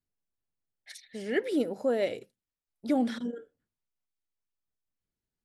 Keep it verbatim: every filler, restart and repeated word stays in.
食品会用它们。